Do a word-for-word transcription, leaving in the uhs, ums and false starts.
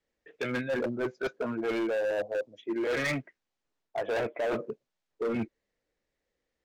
من الامبيد سيستم للماشين ليرنينج عشان الكلاود